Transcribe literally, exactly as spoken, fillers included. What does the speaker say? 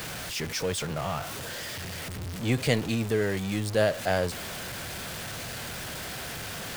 it's your choice or not. You can either use that as